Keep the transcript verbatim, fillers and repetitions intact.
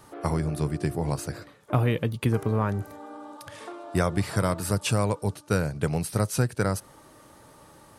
Ahoj Honzo, vítej v Ohlasech. Ahoj a díky za pozvání. Já bych rád začal od té demonstrace, která